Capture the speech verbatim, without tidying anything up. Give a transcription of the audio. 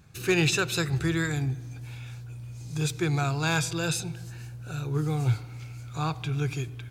Finished up Second Peter, and this being my last lesson, uh, we're going to opt to look at